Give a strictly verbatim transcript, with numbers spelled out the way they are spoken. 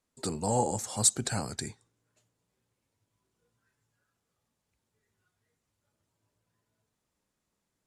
The law of hospitality.